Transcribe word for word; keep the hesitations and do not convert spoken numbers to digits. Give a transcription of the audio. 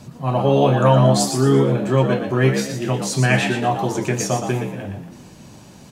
on a hole and you're almost through and the drill bit breaks and you don't smash your knuckles against something and